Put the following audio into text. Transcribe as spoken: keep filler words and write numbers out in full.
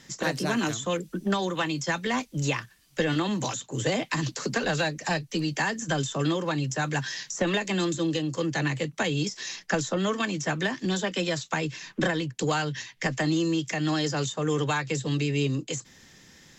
relativa al sòl no urbanitzable ja, però no en boscos, eh? En totes les activitats del sòl no urbanitzable. Sembla que no ens donem compte en aquest país que el sòl no urbanitzable no és aquell espai relictual que tenim i que no és el sòl urbà, que és on vivim. És